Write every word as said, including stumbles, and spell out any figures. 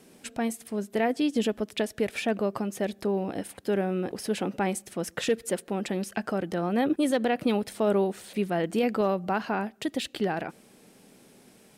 Muszę Państwu zdradzić, że podczas pierwszego koncertu, w którym usłyszą Państwo skrzypce w połączeniu z akordeonem, nie zabraknie utworów Vivaldiego, Bacha czy też Kilara.